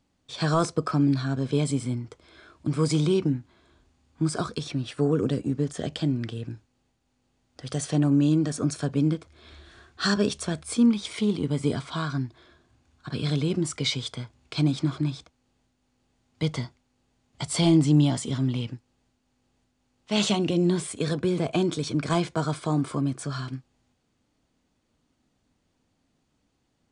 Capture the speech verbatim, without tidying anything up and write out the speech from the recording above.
ich herausbekommen habe, wer sie sind und wo sie leben, muss auch ich mich wohl oder übel zu erkennen geben. Durch das Phänomen, das uns verbindet, habe ich zwar ziemlich viel über sie erfahren, aber ihre Lebensgeschichte kenne ich noch nicht. Bitte, erzählen Sie mir aus Ihrem Leben. Welch ein Genuss, Ihre Bilder endlich in greifbarer Form vor mir zu haben.